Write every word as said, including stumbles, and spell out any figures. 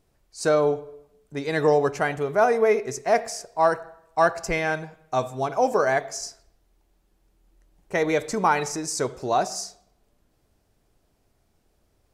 So the integral we're trying to evaluate is x arc, arctan of one over x. Okay, we have two minuses, so plus